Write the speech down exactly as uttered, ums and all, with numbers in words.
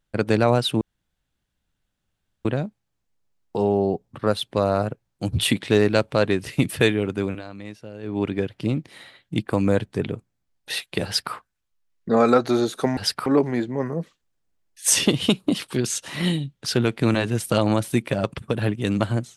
de la basura o raspar un chicle de la pared inferior de una mesa de Burger King y comértelo. Ush, qué asco, No, las dos es como asco. lo mismo, ¿no? Sí, pues solo que una vez estaba masticada por alguien más.